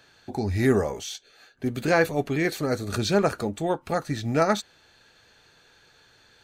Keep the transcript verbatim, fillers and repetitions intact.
Local Heroes. Dit bedrijf opereert vanuit een gezellig kantoor praktisch naast